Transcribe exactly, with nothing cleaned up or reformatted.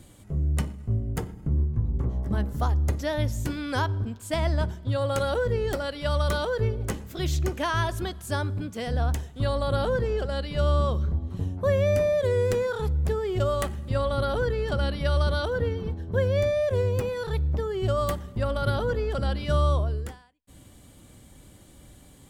Mein Vater ist ein Appenzeller, jollerodi, jollerodi, jollerodi. Frischen Kas mit Samtenteller, jollerodi, jollerodi, jo. Uiri, rittu, jo, jollerodi, jollerodi, jollerodi. Uiri, rittu, jo, jollerodi, jollerodi, jo.